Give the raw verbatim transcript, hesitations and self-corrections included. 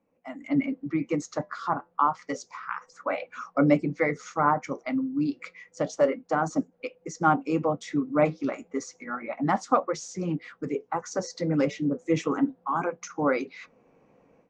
and, and it begins to cut off this pathway or make it very fragile and weak such that it doesn't, it's not able to regulate this area. And that's what we're seeing with the excess stimulation, the visual and auditory